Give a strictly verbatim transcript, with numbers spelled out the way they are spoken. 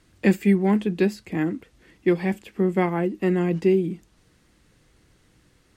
If you want a discount, you'll have to provide an I D.